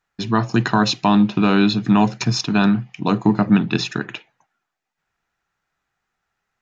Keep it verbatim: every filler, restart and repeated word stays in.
roughly correspond to those of North Kesteven local government district.